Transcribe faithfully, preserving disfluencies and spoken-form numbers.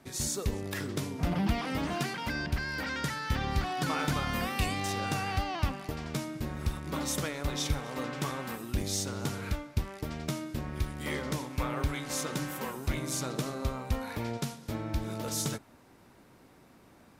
You're so cool, my Mariquita, my Spanish Harlem Mona Lisa. You're my reason for reason.